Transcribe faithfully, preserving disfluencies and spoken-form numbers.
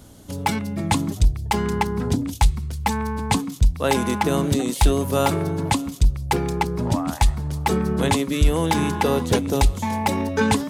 Why you dey tell me it's over? Why? When it be only touch I touch.